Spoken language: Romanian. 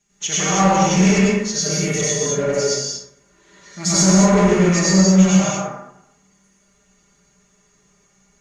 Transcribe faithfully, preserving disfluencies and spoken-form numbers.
Ceva original să fie descoperit. Însă să nu o Dumnezeu nici așa.